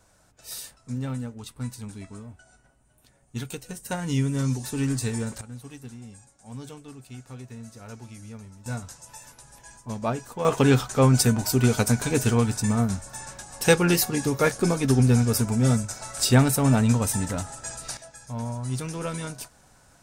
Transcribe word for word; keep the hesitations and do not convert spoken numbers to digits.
음량은 약 오십 퍼센트 정도이고요. 이렇게 테스트한 이유는 목소리를 제외한 다른 소리들이 어느 정도로 개입하게 되는지 알아보기 위함입니다. 어, 마이크와 거리가 가까운 제 목소리가 가장 크게 들어가겠지만 태블릿 소리도 깔끔하게 녹음되는 것을 보면 지향성은 아닌 것 같습니다. 어, 이 정도라면